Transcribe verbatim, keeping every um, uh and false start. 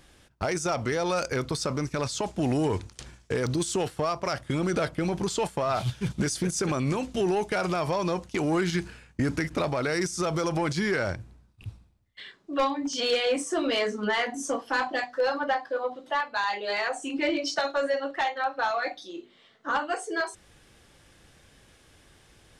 A Isabela, eu tô sabendo que ela só pulou é, do sofá pra cama e da cama pro sofá nesse fim de semana. Não pulou o carnaval não, porque hoje ia ter que trabalhar. É isso, Isabela, bom dia. Bom dia, é isso mesmo, né? Do sofá pra cama, da cama pro trabalho. É assim que a gente tá fazendo o carnaval aqui. A vacinação